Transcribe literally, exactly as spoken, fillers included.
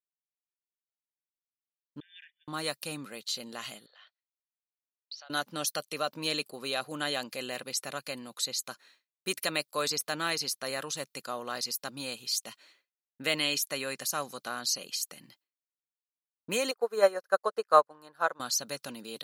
Maja Cambridgein lähellä. Sanat nostattivat mielikuvia hunajankellervistä rakennuksista, pitkämekkoisista naisista ja rusettikaulaisista miehistä, veneistä, joita sauvotaan seisten. Mielikuvia, jotka kotikaupungin harmaassa betoniviidakkossa